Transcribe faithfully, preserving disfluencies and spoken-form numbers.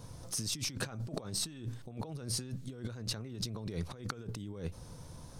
仔细去看，不管是我们工程师有一个很强力的进攻点，辉哥的低位。